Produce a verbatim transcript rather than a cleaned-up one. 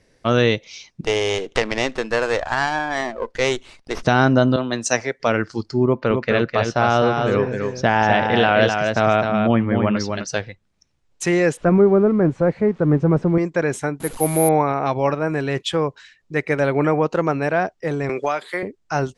¿no? De, de terminé de entender de, ah, ok, le estaban dando un mensaje para el futuro, pero que era el pasado, pero, pero, o sea, la verdad es que estaba muy, muy bueno ese mensaje. Sí, está muy bueno el mensaje y también se me hace muy interesante cómo a- abordan el hecho de que de alguna u otra manera el lenguaje al